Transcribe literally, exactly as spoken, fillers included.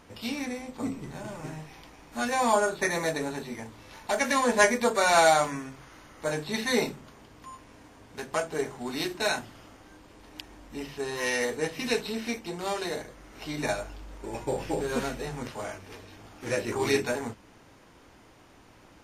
Quiere, cuidado. No, ya vamos a hablar seriamente con esa chica. Acá tengo un mensajito para, para el Chifi, de parte de Julieta. Dice, decirle al Chifi que no hable gilada. Oh. Pero no, es muy fuerte eso. Gracias, Julieta. Es muy...